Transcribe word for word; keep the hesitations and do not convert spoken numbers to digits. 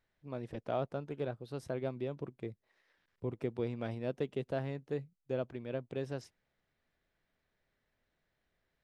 manifestar bastante que las cosas salgan bien porque, porque pues imagínate que esta gente de la primera empresa